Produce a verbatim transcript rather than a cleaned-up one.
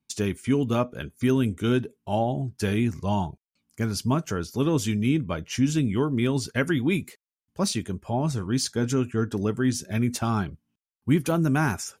Stay fueled up and feeling good all day long. Get as much or as little as you need by choosing your meals every week. Plus, you can pause or reschedule your deliveries anytime. We've done the math.